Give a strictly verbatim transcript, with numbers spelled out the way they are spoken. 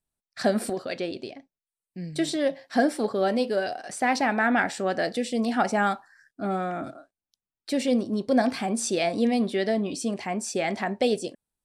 很符合这一点，嗯，就是很符合那个莎莎妈妈说的，就是你好像嗯，就是你你不能谈钱，因为你觉得女性谈钱谈背景